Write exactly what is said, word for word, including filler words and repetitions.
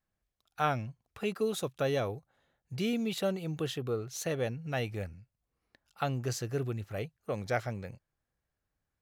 आं फैगौ सप्तायाव दि मिशन इम्पसिबोल सेभेन नायगोन। आं गोसो गोर्बोनिफ्राय रंजाखांदों।